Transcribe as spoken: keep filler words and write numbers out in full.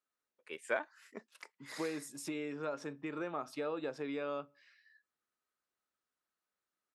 Quizá. Pues sí, o sea, sentir demasiado ya sería...